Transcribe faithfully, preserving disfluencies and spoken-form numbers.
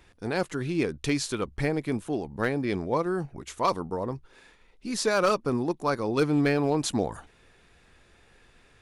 And after he had tasted a pannikin full of brandy and water, which father brought him, he sat up and looked like a living man once more.